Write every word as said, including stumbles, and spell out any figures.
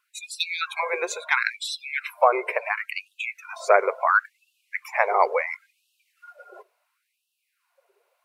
Since the music's moving, this is going to be such fun connecting to the side of the park. I cannot wait.